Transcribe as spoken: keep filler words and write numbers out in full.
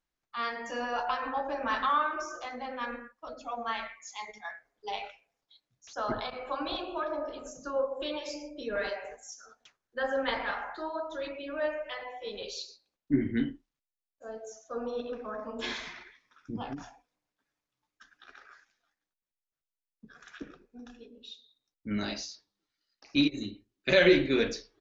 And uh, I'm open my arms, and then I'm control my center leg. So, and for me important is to finish period. So doesn't matter, two, three period and finish. Mm-hmm. So it's for me important. Mm-hmm. Like, finish. Nice, easy, very good.